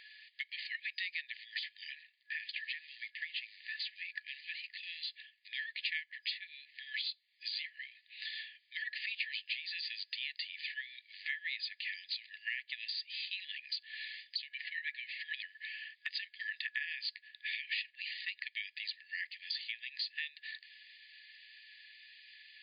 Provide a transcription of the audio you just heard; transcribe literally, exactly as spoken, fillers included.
But before we dig into verse one, Pastor Jim will be preaching this week on what he calls Mark chapter two, verse zero. Mark features Jesus' deity through various accounts of miraculous healings. So before we go further, it's important to ask, how should we think about these miraculous healings, and